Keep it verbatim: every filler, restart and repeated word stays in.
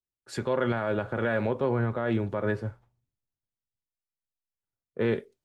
Se corre la, la carrera de motos, bueno, acá hay un par de esas. Eh,